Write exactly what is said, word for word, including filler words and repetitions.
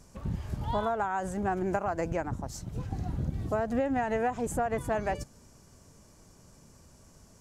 والله العظيم من درة دقيقة خش وأدبي يعني بحي صار سالمة